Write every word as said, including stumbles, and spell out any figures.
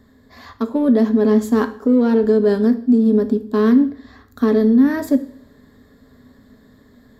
Aku udah merasa keluarga banget di Himatipan karena setiap